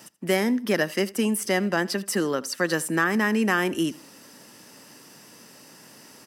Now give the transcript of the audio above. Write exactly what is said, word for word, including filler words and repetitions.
Then get a fifteen stem bunch of tulips for just nine ninety-nine each.